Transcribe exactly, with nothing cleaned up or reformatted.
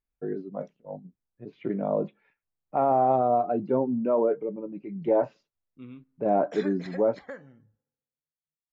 areas of my film history knowledge. Uh, I don't know it, but I'm going to make a guess mm-hmm. that it is West